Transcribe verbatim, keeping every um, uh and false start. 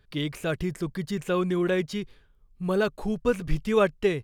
केकसाठी चुकीची चव निवडायची मला खूपच भीती वाटतेय.